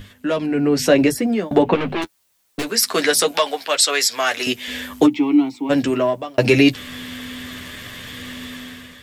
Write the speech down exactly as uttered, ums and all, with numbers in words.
lwamnunusa ngesinyombo khona kwisikhundla sokuba ngumphathiswa wezimali uJonas Wandula wabanga ngelithi